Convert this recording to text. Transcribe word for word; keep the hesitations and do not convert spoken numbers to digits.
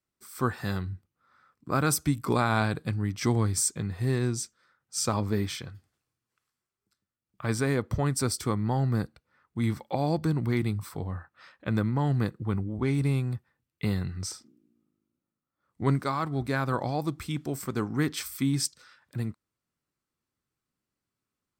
for him. Let us be glad and rejoice in his salvation. Isaiah points us to a moment we've all been waiting for, and the moment when waiting ends. When God will gather all the people for the rich feast and